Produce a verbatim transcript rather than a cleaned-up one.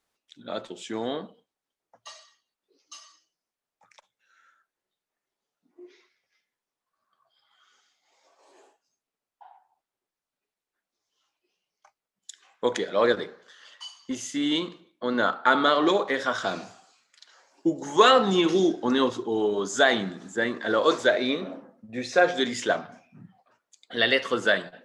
Là, attention. Ok, alors regardez. Ici, on a Amarlo et Chacham. Ugvar Niru, on est au, au Zain, Zain, alors au Zain, du sage de l'islam. La lettre Zain.